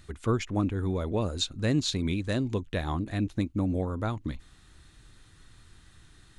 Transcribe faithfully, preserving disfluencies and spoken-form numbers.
would first wonder who I was, then see me, then look down and think no more about me.